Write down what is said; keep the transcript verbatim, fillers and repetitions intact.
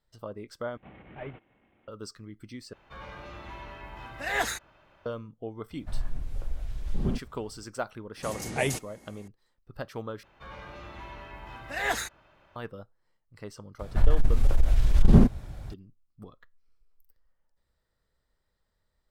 the experiment, I... others can reproduce it, um, or refute, which of course is exactly what a charlatan I... does, right? I mean, perpetual motion either, in case someone tried to build them, didn't work.